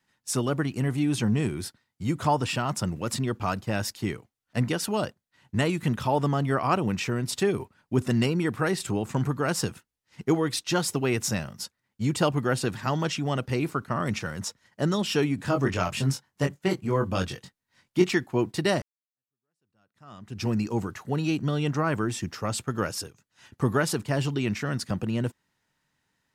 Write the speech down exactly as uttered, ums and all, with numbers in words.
Celebrity interviews or news, you call the shots on what's in your podcast queue. And guess what? Now you can call them on your auto insurance too with the Name Your Price tool from Progressive. It works just the way it sounds. You tell Progressive how much you want to pay for car insurance, and they'll show you coverage options that fit your budget. Get your quote today. To join the over twenty-eight million drivers who trust Progressive. Progressive Casualty Insurance Company and